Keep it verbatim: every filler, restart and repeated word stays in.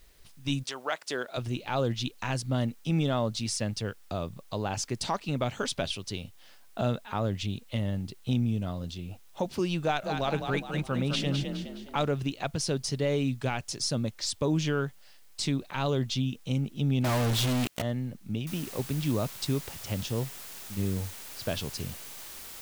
the director of the Allergy, Asthma, and Immunology Center of Alaska, talking about her specialty of allergy and immunology. Hopefully you got a lot of great information out of the episode today. You got some exposure to allergy and immunology and maybe opened you up to a potential new specialty.